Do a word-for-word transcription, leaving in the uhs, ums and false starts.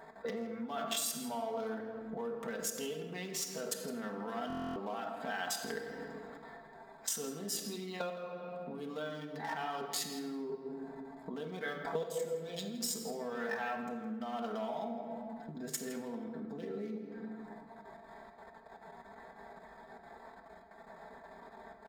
a much smaller WordPress database that's going to run a lot faster. So in this video, we learned how to limit our post revisions or have them not at all, disable them completely.